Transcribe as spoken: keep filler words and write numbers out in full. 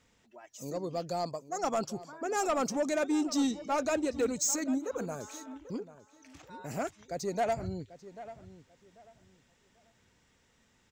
nga bwe bagamba nanga abantu mananga abantu bogera bingi bagambye ddeno Kisenyi ne banange aha kati endala